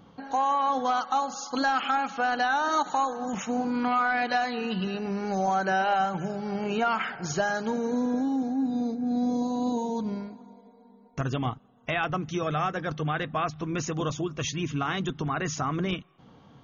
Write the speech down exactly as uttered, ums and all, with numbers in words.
وأصلح فلا خوف عليهم ولا هم يحزنون। तर्जमा, ए आदम की औलाद, अगर तुम्हारे पास तुम में से वो रसूल तशरीफ लाएं जो तुम्हारे सामने